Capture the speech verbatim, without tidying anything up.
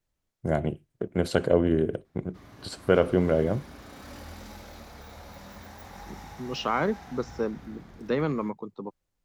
يعني نفسك قوي تسافرها في يوم من الأيام؟ مش عارف، بس دايما لما كنت